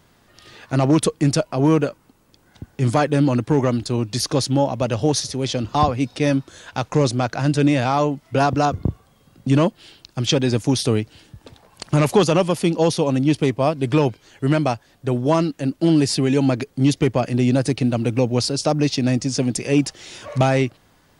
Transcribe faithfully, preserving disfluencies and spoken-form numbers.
And I will, to inter I will invite them on the program to discuss more about the whole situation, how he came across Mark Anthony, how blah, blah, you know. I'm sure there's a full story. And of course, another thing also on the newspaper, The Globe. Remember, the one and only Sierra Leone newspaper in the United Kingdom, The Globe, was established in nineteen seventy-eight by